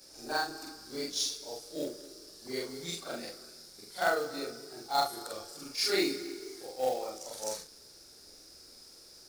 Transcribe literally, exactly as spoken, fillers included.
Atlantic Bridge of Hope, where we reconnect the Caribbean and Africa through trade for all of our